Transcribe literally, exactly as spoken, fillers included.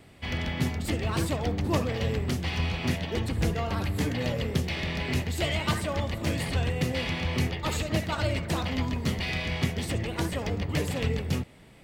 Génération paumée, étouffée dans la fumée. Génération frustrée, enchaînée par les tabous. Génération blessée.